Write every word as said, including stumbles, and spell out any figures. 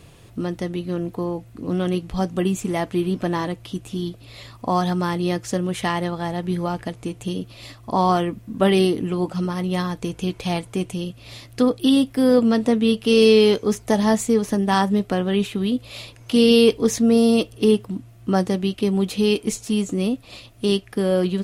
मतलब कि उनको उन्होंने एक बहुत बड़ी सी लाइब्रेरी बना रखी थी और हमारे यहाँ अक्सर मुशायरे वगैरह भी हुआ करते थे और बड़े लोग हमारे यहाँ आते थे, ठहरते थे। तो एक मतलब ये कि उस तरह से उस अंदाज में परवरिश हुई कि उसमें एक मतलब कि मुझे इस चीज़ ने एक यूँ